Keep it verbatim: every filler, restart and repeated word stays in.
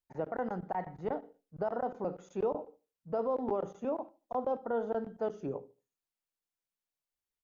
d'aprenentatge, de reflexió, d'avaluació o de presentació.